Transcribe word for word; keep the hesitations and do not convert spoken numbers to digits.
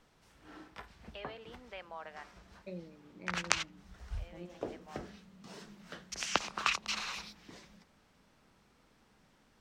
Evelyn de Morgan. Eh, eh, Evelyn de Morgan.